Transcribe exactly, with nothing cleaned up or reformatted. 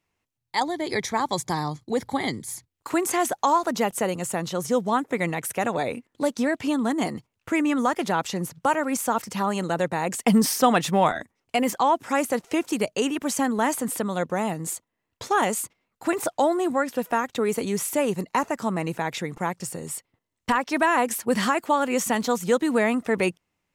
Elevate your travel style with Quince. Quince has all the jet-setting essentials you'll want for your next getaway, like European linen, premium luggage options, buttery soft Italian leather bags, and so much more. And is all priced at fifty to eighty percent less than similar brands. Plus, Quince only works with factories that use safe and ethical manufacturing practices. Pack your bags with high-quality essentials you'll be wearing for vacation.